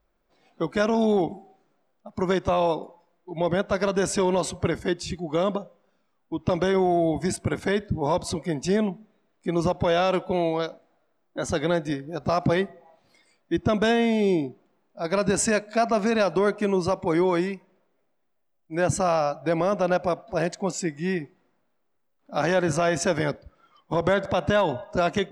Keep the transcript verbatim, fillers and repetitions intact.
Eu quero aproveitar o momento para agradecer ao nosso prefeito Chico Gamba, o, também o vice-prefeito, o Robson Quintino, que nos apoiaram com essa grande etapa aí. E também agradecer a cada vereador que nos apoiou aí nessa demanda, né, para a gente conseguir a realizar esse evento. Roberto Patel, está aqui